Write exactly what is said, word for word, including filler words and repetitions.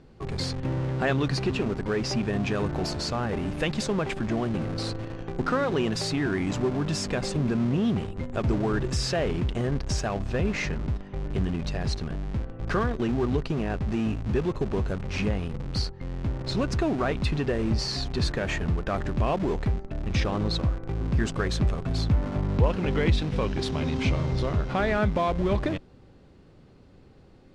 Hi, I'm Lucas Kitchen with the Grace Evangelical Society. Thank you so much for joining us. We're currently in a series where we're discussing the meaning of the word saved and salvation in the New Testament. Currently, we're looking at the biblical book of James. So let's go right to today's discussion with Doctor Bob Wilkin and Sean Lazar. Here's Grace in Focus. Welcome to Grace in Focus. My name's Sean Lazar. Hi, I'm Bob Wilkin.